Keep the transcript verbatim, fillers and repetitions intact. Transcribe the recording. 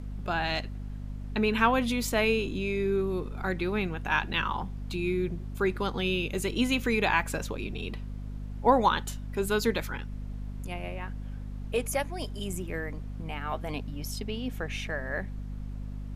But I mean, how would you say you are doing with that now? Do you frequently, is it easy for you to access what you need or want? Because those are different. Yeah, yeah, yeah. It's definitely easier now than it used to be, for sure.